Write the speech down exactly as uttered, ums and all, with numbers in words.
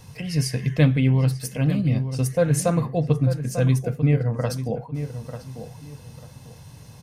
Кризисы и темпы его распространения застали самых опытных специалистов мира врасплох.